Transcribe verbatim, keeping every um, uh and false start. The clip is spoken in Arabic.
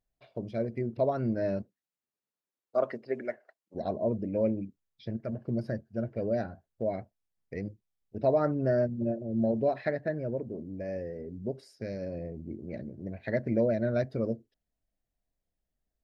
ومش عارف إيه، وطبعًا حركة رجلك وعلى الأرض اللي هو ال عشان أنت ممكن مثلًا تدّيلك واقع تُقع فاهمني؟ وطبعًا موضوع حاجة تانية برضه ال البوكس ب يعني من الحاجات اللي هو يعني أنا لعبت رياضات